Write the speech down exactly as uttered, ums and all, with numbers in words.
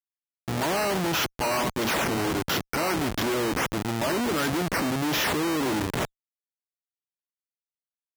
маму с папой ссорятся. Как делать, чтобы мои родители не ссорились?